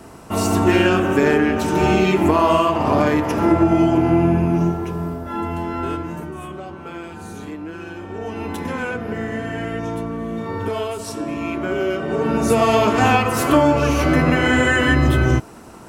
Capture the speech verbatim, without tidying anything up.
Der Welt die Wahrheit kund. Flamme, Sinne und Gemüt, das Liebe unser Herz durchglüht.